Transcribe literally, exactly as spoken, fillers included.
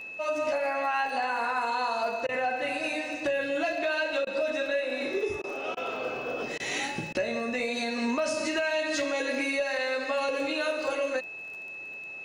वाला तेरा दीन ते लगा जो कुछ नहीं तैनू दीन मस्जिद च मिल गया है मौलवियों को